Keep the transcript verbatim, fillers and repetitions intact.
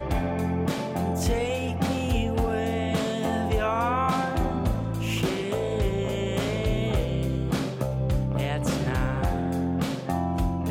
Take me with your ship. It's not